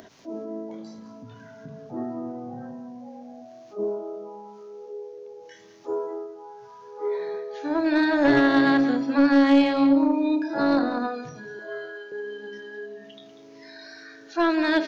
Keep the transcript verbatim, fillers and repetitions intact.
From the laugh of my own comfort, from the